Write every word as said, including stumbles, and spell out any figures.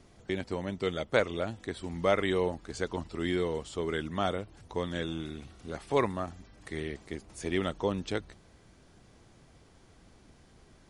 En este momento en La Perla, que es un barrio que se ha construido sobre el mar con el, la forma que, que sería una concha.